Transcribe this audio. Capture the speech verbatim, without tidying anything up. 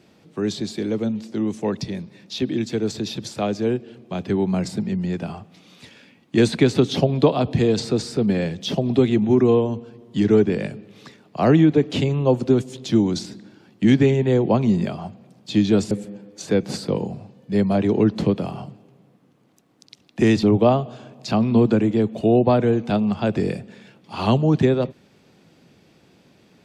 verses eleven through fourteen, 십일 절에서 십사 절 마태복음 말씀입니다. 예수께서 총독 앞에 섰음에 총독이 물어 이르되 Are you the king of the Jews? 유대인의 왕이냐? Jesus said so. 내 말이 옳도다. 대제사장과 장로들에게 고발을 당하되 아무 대답